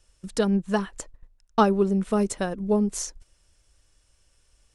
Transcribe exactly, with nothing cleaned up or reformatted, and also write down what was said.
have done that, I will invite her at once.